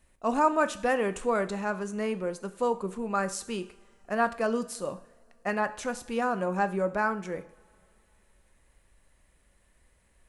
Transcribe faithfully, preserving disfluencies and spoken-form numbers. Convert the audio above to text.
Oh, how much better 'twere to have as neighbours the folk of whom I speak, and at Galuzzo, and at Trespiano have your boundary.